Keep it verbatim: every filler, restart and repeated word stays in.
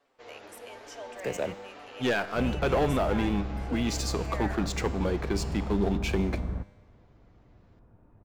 There's them. Yeah, and, and on that, I mean, we used to sort of conference troublemakers, people launching